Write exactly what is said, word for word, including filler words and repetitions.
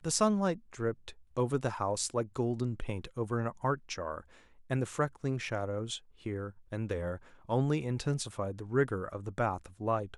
The sunlight dripped over the house like golden paint over an art jar, and the freckling shadows, here and there, only intensified the rigor of the bath of light.